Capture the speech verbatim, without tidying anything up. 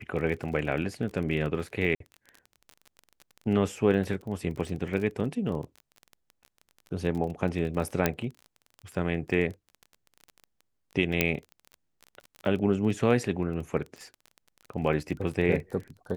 típico reggaetón bailable, sino también otros que no suelen ser como cien por ciento reggaetón, sino, no sé, mo- canciones más tranqui. Justamente tiene algunos muy suaves y algunos muy fuertes, con varios tipos de, Perfecto,